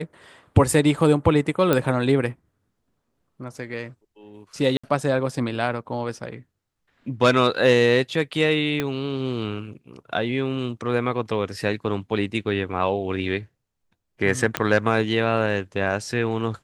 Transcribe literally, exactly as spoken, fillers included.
por ser hijo de un político lo dejaron libre. No sé qué. Si allá pase algo similar o cómo ves ahí. Bueno, eh, de hecho aquí hay un hay un problema controversial con un político llamado Uribe, que ese Ujú. problema lleva desde hace unos